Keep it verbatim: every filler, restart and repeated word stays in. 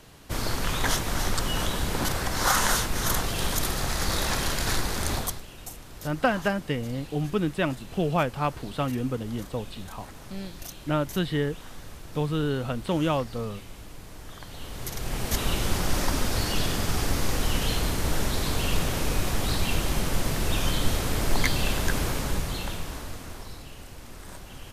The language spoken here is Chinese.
但但但得，我们不能这样子破坏它谱上原本的演奏记号。嗯，那这些都是很重要的。